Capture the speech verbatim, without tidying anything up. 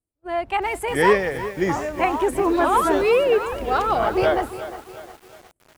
Uh, can I say yeah, something? Yeah, yeah, please. Thank you so much. Oh, sweet. Wow.